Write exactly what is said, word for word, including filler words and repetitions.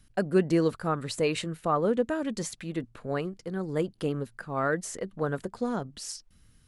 A good deal of conversation followed about a disputed point in a late game of cards at one of the clubs.